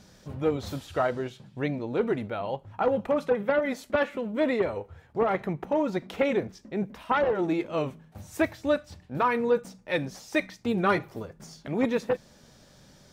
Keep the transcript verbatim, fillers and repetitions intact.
those subscribers ring the Liberty Bell, I will post a very special video where I compose a cadence entirely of sixlets, ninelets, and sixty-ninthlets. And we just hit